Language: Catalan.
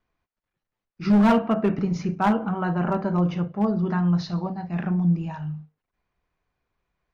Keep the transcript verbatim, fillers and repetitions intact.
Jugà el paper principal en la derrota del Japó durant la Segona Guerra Mundial.